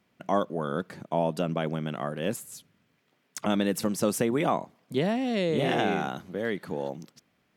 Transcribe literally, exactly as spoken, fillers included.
artwork, all done by women artists. Um, and it's from So Say We All. Yay. Yeah, very cool.